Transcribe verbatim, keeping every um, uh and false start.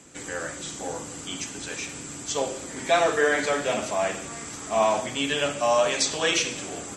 bearings for each position. So we've got our bearings identified. Uh, we need an uh, installation tool.